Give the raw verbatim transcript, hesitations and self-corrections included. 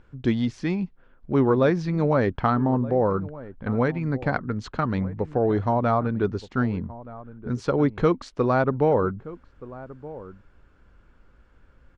Do ye see? We were lazing away time on board, and waiting the captain's coming before we hauled out into the stream, and so we coaxed the lad aboard.